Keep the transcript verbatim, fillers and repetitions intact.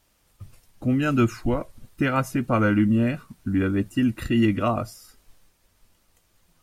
Combien de fois, terrassé par la lumière, lui avait-il crié grâce!